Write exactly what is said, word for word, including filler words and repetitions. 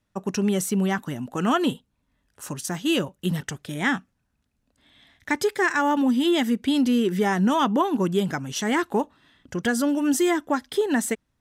kwa kutumia simu yako ya mkononi? Fursa hiyo inatokea. Katika awamu hii ya vipindi vya Noah Bongo Jenga Maisha Yako, tutazungumzia kwa kina